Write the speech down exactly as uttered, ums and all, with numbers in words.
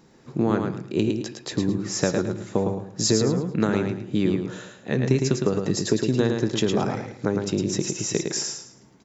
one eight two seven four zero nine U, and date of birth is twenty-ninth of July nineteen sixty-six.